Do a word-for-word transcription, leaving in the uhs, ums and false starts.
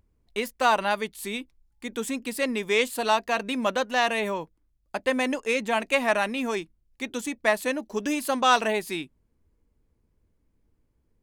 ਇਸ ਧਾਰਨਾ ਵਿੱਚ ਸੀ ਕਿ ਤੁਸੀਂ ਕਿਸੇ ਨਿਵੇਸ਼ ਸਲਾਹਕਾਰ ਦੀ ਮਦਦ ਲੈ ਰਹੇ ਹੋ ਅਤੇ ਮੈਨੂੰ ਇਹ ਜਾਣ ਕੇ ਹੈਰਾਨੀ ਹੋਈ ਕਿ ਤੁਸੀਂ ਪੈਸੇ ਨੂੰ ਖੁਦ ਹੀ ਸੰਭਾਲ ਰਹੇ ਸੀ।